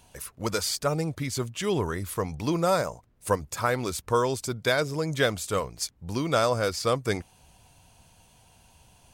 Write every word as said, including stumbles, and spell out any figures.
with a stunning piece of jewelry from Blue Nile. From timeless pearls to dazzling gemstones, Blue Nile has something